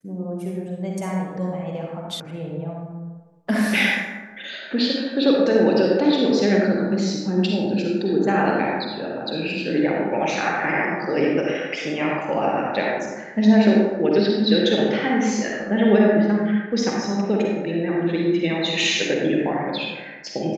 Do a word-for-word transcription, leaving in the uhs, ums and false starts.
嗯，就是在家里多买一点好吃，不是也一样？不是，就是对我就，但是有些人可能会喜欢这种就是度假的感觉吧，就是阳光沙滩，然后喝一个皮亚科啊这样子。但是但是我就是觉得这种太闲了，但是我也不像不想像特种兵那样，就是一天要去十个地方，要去从